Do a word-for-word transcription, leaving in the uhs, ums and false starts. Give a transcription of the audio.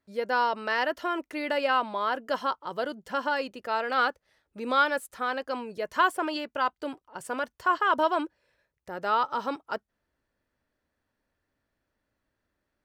यदा म्यारथान्क्रीडया मार्गः अवरुद्धः इति कारणात् विमानस्थानकं यथासमये प्राप्तुम् असमर्थः अभवम् तदा अहम् अत्यन्तं व्यग्रः अभवम्।